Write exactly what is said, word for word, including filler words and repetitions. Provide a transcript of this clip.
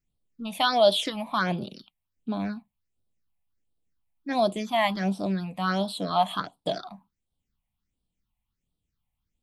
你希望我驯化你吗？那我接下来讲什么你都要说好的。